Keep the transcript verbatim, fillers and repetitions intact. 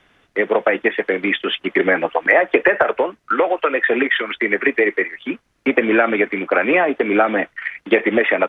ευρωπαϊκές επενδύσεις στο συγκεκριμένο τομέα. Και τέταρτον, λόγω των εξελίξεων στην ευρύτερη περιοχή, είτε μιλάμε για την Ουκρανία, είτε μιλάμε για τη Μέση Ανατολή.